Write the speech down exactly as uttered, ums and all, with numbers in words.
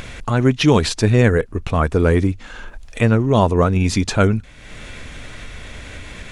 "I rejoice to hear it," replied the lady, in a rather uneasy tone.